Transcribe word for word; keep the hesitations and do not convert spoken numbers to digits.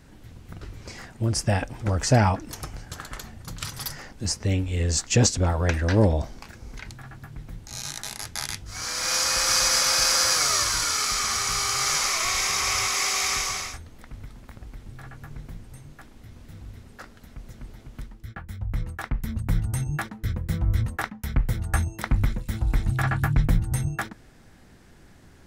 Once that works out, this thing is just about ready to roll.